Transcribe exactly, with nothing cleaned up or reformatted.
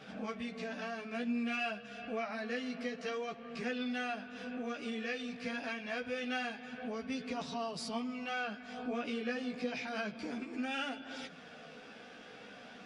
وبك آمنا وعليك توكلنا وإليك أنبنا وبك خاصمنا وإليك حاكمنا.